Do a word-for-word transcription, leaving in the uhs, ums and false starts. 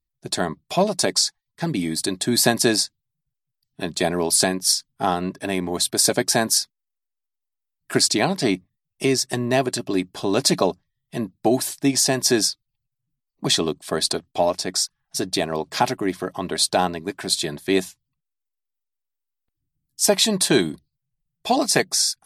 The term politics can be used in two senses, in a general sense and in a more specific sense. Christianity is inevitably political in both these senses. We shall look first at politics as a general category for understanding the Christian faith. Section two. Politics